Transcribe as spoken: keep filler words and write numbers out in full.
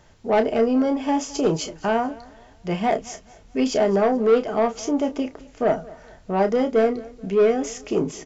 One element has changed are the hats, which are now made of synthetic fur rather than bear skins.